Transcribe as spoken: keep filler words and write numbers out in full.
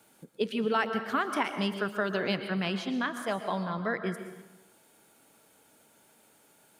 If you would like to contact me for further information, my cell phone number is